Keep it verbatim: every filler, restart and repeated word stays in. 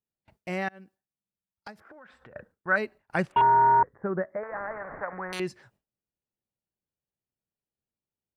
And I forced it, right? I forced it. So the A I in some ways